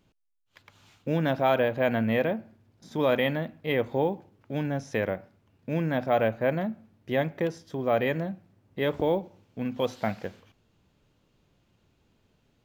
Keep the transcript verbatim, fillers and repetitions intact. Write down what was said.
Una rara rananeira sull'arena errou una cera. Una rara rana bianca sull'arena errou un postanca.